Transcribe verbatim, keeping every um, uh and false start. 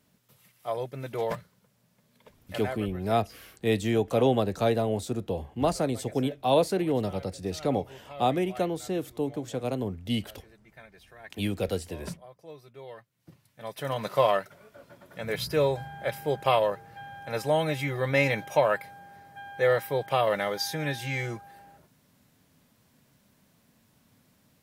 局員がじゅうよっかローマで会談をすると、まさにそこに合わせるような形で、しかもアメリカの政府当局者からのリークという形でです。